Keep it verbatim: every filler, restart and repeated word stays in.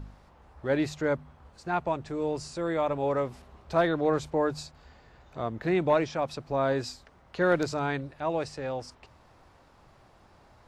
Ready Strip, Snap-on Tools, Surrey Automotive, Tiger Motorsports, um, Canadian Body Shop Supplies, Cara Design, Alloy Sales.